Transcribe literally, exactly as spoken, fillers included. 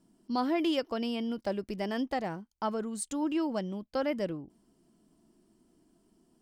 ಮಹಡಿಯ ಕೊನೆಯನ್ನು ತಲುಪಿದ ನಂತರ ಅವರು ಸ್ಟುಡಿಯೋವನ್ನು ತೊರೆದರು.